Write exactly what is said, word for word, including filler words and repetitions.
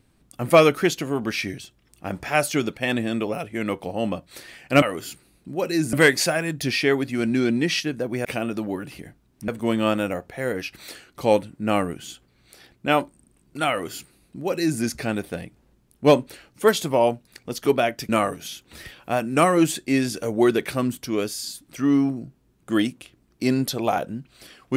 I'm Father Christopher Brashears. I'm pastor of the Panhandle out here in Oklahoma. And I'm what is I'm very excited to share with you a new initiative that we have, kind of the word here, we have going on at our parish called Narus. Now, Narus, what is this kind of thing? Well, first of all, let's go back to Narus. Uh, Narus is a word that comes to us through Greek into Latin,